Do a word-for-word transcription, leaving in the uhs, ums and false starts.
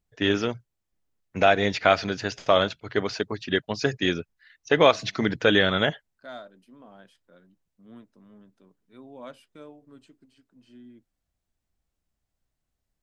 certeza daria indicação desse restaurante porque você curtiria com certeza. Você gosta de comida italiana, né? Cara, demais, cara. Muito, muito. Eu acho que é o meu tipo de, de